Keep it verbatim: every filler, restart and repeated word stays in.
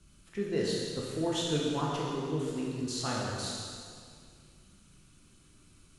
After this, the four stood watching the little fleet in silence.